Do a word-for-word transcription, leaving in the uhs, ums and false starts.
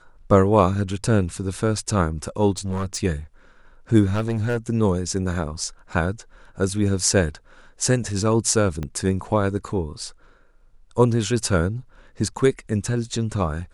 Barrois had returned for the first time to old Noirtier, who, having heard the noise in the house, had, as we have said, sent his old servant to inquire the cause. On his return, his quick, intelligent eye